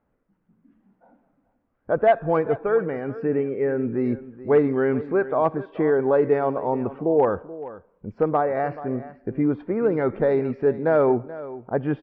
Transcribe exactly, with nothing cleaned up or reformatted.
At that point, the third man sitting in the waiting room slipped off his chair and lay down on the floor. And somebody asked him if he was feeling okay, and he said, "No, I just